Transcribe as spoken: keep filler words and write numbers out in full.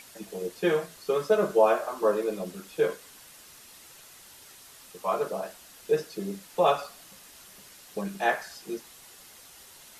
and twenty-two. So instead of y, I'm writing the number two. Divided by this two plus, when x is